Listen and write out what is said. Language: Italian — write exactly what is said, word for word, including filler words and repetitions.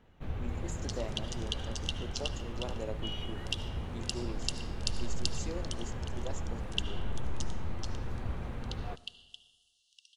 In questo tema rientra tutto ciò che riguarda la cultura, il turismo, l'istruzione e le attività sportive.